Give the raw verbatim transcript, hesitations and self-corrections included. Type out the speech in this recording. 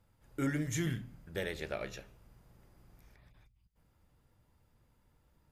Ölümcül derecede acı.